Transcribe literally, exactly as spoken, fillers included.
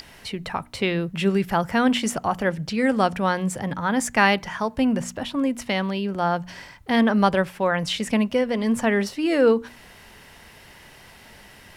to talk to Julie Falcone. She's the author of Dear Loved Ones, An Honest Guide to Helping the Special Needs Family You Love, and a mother of four. And she's going to give an insider's view